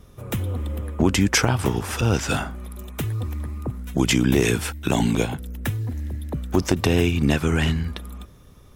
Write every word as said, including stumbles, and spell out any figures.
Would you travel further? Would you live longer? Would the day never end?